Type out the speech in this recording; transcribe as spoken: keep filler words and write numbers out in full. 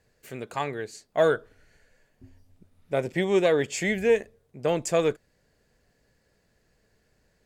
from the Congress, or that the people that retrieved it don't tell the